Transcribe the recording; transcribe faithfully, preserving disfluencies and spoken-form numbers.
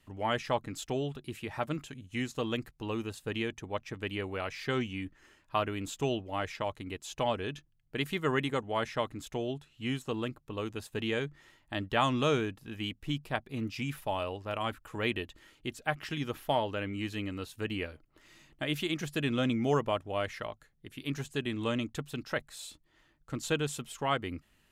Wireshark installed. If you haven't, use the link below this video to watch a video where I show you how to install Wireshark and get started. But if you've already got Wireshark installed, use the link below this video and download the P cap N G file that I've created. It's actually the file that I'm using in this video. Now, if you're interested in learning more about Wireshark, if you're interested in learning tips and tricks, consider subscribing.